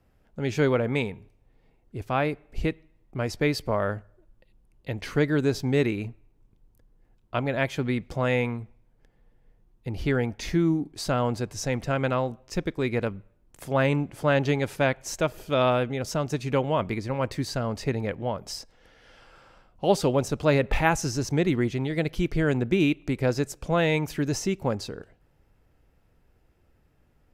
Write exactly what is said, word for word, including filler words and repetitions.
Let me show you what I mean. If I hit my spacebar and trigger this MIDI, I'm going to actually be playing and hearing two sounds at the same time, and I'll typically get a flang flanging effect, stuff, uh, you know, sounds that you don't want, because you don't want two sounds hitting at once. Also, once the playhead passes this MIDI region, you're going to keep hearing the beat because it's playing through the sequencer.